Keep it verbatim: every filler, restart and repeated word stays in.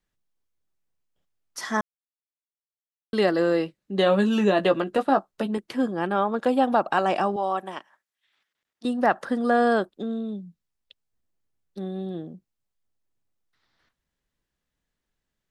ใช่ เหลือเลย เดี๋ยวมันเหลือ เดี๋ยวมันก็แบบไปนึกถึงอะเนาะ มันก็ยังแบบอาลัยอาวรณ์อะ ยิ่งแบบเพิ่งเลิก อืม อืม